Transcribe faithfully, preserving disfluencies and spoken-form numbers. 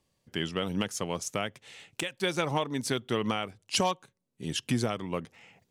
hogy megszavazták, kétezer-harmincöttől már csak és kizárólag